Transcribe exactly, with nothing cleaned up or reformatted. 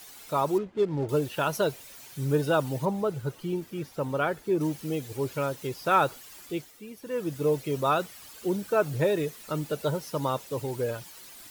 काबुल के मुगल शासक मिर्ज़ा मुहम्मद हकीम की सम्राट के रूप में घोषणा के साथ एक तीसरे विद्रोह के बाद उनका धैर्य अंततः समाप्त हो गया।